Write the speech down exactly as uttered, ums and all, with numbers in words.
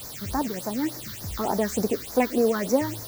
kita biasanya kalau ada sedikit flek di wajah,